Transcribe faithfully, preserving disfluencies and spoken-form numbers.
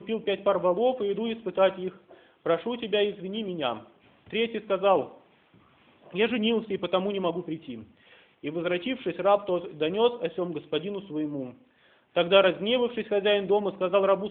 Купил пять пар валов и иду испытать их. Прошу тебя, извини меня. Третий сказал: я женился и потому не могу прийти. И, возвратившись, раб тот донес о сем господину своему. Тогда, разгневавшись, хозяин дома сказал рабу